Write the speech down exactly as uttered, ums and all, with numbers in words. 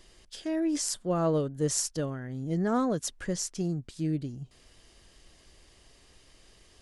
Carrie swallowed this story in all its pristine beauty.